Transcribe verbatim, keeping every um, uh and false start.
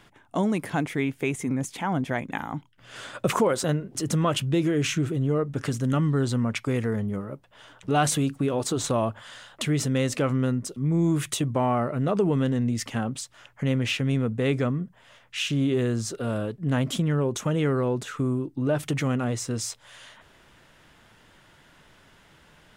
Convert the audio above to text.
only country facing this challenge right now. Of course, and it's a much bigger issue in Europe because the numbers are much greater in Europe. Last week, we also saw Theresa May's government move to bar another woman in these camps. Her name is Shamima Begum. She is a nineteen-year-old, twenty-year-old who left to join ISIS.